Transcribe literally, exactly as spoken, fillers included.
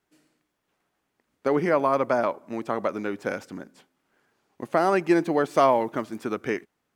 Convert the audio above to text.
that we hear a lot about when we talk about the New Testament. We're finally getting to where Saul comes into the picture.